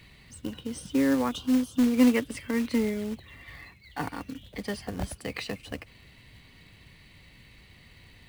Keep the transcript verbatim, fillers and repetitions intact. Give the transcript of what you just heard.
in case you're watching this and you're gonna get this card too, um, it does have a stick shift, like